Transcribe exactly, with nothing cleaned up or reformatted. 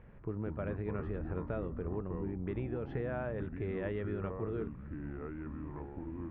pues me parece que no ha sido acertado. Pero bueno, bienvenido sea el que haya habido un acuerdo.